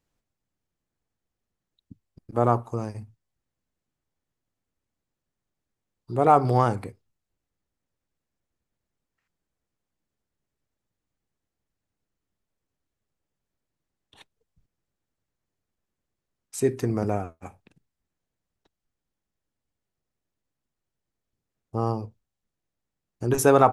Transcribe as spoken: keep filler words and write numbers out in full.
بلعب كورة ايه؟ بلعب مهاجم. سبت الملاعب. اه، انا لسه بلعب